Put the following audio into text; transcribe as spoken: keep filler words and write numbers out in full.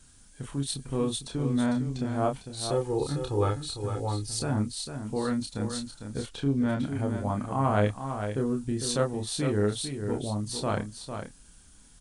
If we suppose two men to have several intellects in one sense, for instance, if two men have one eye, there would be several seers, but one sight.